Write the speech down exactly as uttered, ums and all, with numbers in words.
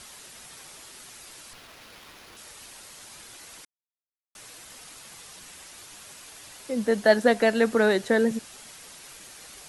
Intentar sacarle provecho a las...